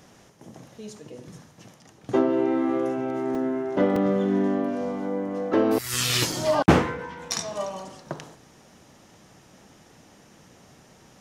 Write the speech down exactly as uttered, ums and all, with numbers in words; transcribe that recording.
Please begin.